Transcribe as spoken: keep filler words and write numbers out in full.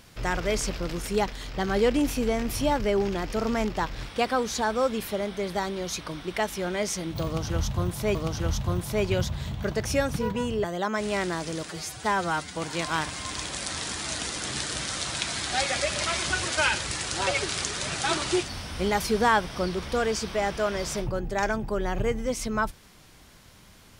Tarde se producía la mayor incidencia de una tormenta que ha causado diferentes daños y complicaciones en todos los concellos. Los concellos. Protección Civil, la de la mañana de lo que estaba por llegar. En la ciudad, conductores y peatones se encontraron con la red de semáforos